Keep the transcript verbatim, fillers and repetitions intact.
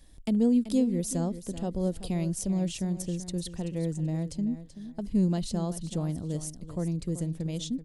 And will you give yourself the trouble of carrying similar assurances to his creditors in Meryton, of whom I shall subjoin a list according to his information?